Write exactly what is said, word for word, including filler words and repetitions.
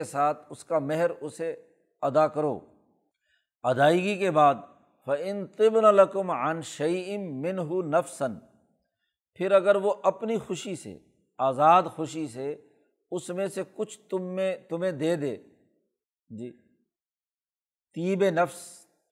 کے ساتھ اس کا مہر اسے ادا کرو۔ ادائیگی کے بعد فَإِن طِبْنَ لَكُمْ عَنْ شَيْءٍ مِّنْهُ نَفْسًا، پھر اگر وہ اپنی خوشی سے، آزاد خوشی سے اس میں سے کچھ تم میں تمہیں دے دے، جی طیب نفس